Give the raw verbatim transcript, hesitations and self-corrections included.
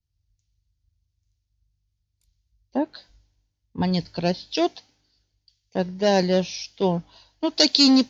Так, монетка растет. Так далее, что? Ну, такие не